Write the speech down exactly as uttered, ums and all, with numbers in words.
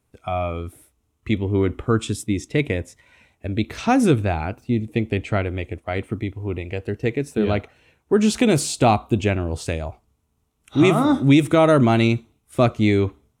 of people who would purchase these tickets. And because of that, you'd think they'd try to make it right for people who didn't get their tickets. They're yeah. like, we're just going to stop the general sale. Huh? We've we've got our money. Fuck you.